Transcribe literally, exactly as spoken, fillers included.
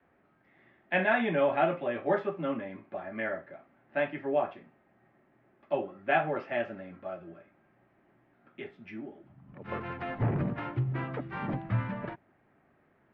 And now you know how to play Horse with No Name by America. Thank you for watching. Oh, that horse has a name, by the way. It's Jewel. Oh, perfect.